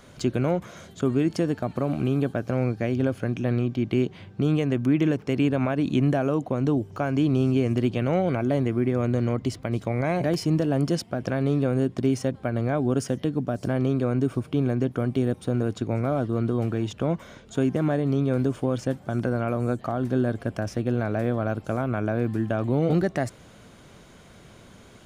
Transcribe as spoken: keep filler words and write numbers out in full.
வச்சுக்கணும். ஸோ விரித்ததுக்கப்புறம் நீங்கள் பார்த்தீங்கன்னா உங்கள் கைகளை ஃப்ரண்ட்டில் நீட்டிட்டு நீங்கள் இந்த வீடியோவில் தெரிகிற மாதிரி இந்த அளவுக்கு வந்து உட்காந்து நீங்கள் எந்திரிக்கணும். நல்லா இந்த வீடியோ வந்து நோட்டீஸ் பண்ணிக்கோங்க கைஸ். இந்த லஞ்சஸ் பார்த்தீங்கன்னா நீங்கள் வந்து த்ரீ செட் பண்ணுங்கள். ஒரு செட்டுக்கு பார்த்தீங்கன்னா நீங்கள் வந்து ஃபிஃப்டீன்லேருந்து டுவெண்ட்டி ரெப்ஸ் வந்து வச்சுக்கோங்க. அது வந்து உங்கள் இஷ்டம். ஸோ இதே மாதிரி நீங்கள் வந்து ஃபோர் செட் பண்ணுறதுனால உங்கள் கால்களில் இருக்க தசைகள் நல்லாவே வளர்க்கலாம், நல்லாவே பில்ட் ஆகும். உங்கள் தஸ்